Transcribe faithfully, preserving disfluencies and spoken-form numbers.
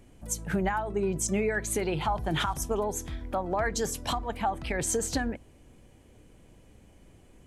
who now leads New York City Health and Hospitals, the largest public health care system.